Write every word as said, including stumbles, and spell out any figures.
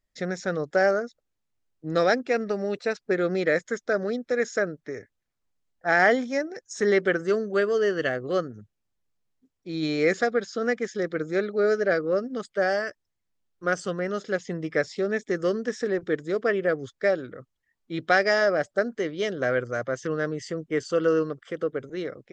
Acciones anotadas. No van quedando muchas, pero mira, esto está muy interesante. A alguien se le perdió un huevo de dragón y esa persona que se le perdió el huevo de dragón nos da más o menos las indicaciones de dónde se le perdió para ir a buscarlo. Y paga bastante bien, la verdad, para hacer una misión que es solo de un objeto perdido.